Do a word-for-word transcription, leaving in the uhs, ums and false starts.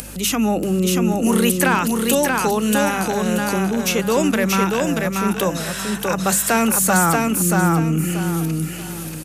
diciamo un, diciamo un ritratto, un ritratto con, con, con luce ed ombre, ma, ombre, ma appunto, appunto abbastanza, abbastanza mh,